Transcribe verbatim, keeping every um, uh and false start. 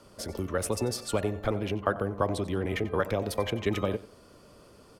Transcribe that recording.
Include restlessness, sweating, tunnel vision, heartburn, problems with urination, erectile dysfunction, gingivitis.